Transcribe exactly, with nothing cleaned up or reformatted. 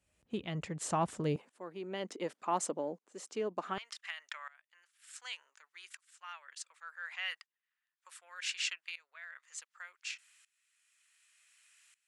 He entered softly, for he meant, if possible, to steal behind Pandora and fling the wreath of flowers over her head, before she should be aware of his approach.